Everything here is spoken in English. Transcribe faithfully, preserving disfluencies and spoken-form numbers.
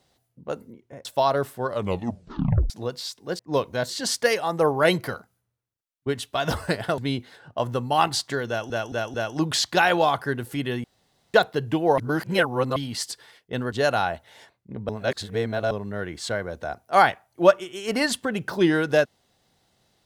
but it's fodder for another. Let's let's look. Let's just stay on the rancor, which, by the way, tells me of the monster that that that, that Luke Skywalker defeated. Shut the door. Run the beast in Jedi. But that's a little nerdy. Sorry about that. All right. Well, it is pretty clear that